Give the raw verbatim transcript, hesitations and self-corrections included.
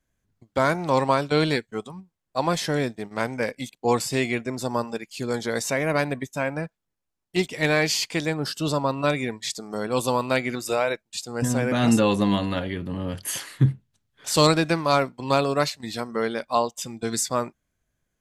Ben normalde öyle yapıyordum. Ama şöyle diyeyim, ben de ilk borsaya girdiğim zamanlar iki yıl önce vesaire ben de bir tane ilk enerji şirketlerinin uçtuğu zamanlar girmiştim böyle. O zamanlar girip zarar etmiştim Yani vesaire ben biraz. de o zamanlar girdim, evet. Sonra dedim abi bunlarla uğraşmayacağım, böyle altın, döviz falan